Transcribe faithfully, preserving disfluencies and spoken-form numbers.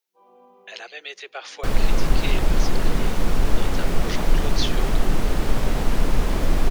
Elle a même été parfois critiquée par ses collègues, notamment Jean-Claude Suaude.